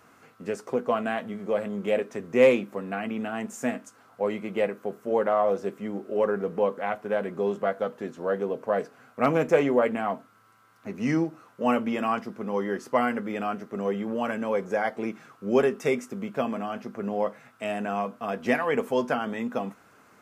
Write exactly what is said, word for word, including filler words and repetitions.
You just click on that. You can go ahead and get it today for ninety-nine cents, or you could get it for four dollars if you order the book. After that, it goes back up to its regular price. But I'm going to tell you right now, if you want to be an entrepreneur, you're aspiring to be an entrepreneur, you want to know exactly what it takes to become an entrepreneur and uh, uh, generate a full-time income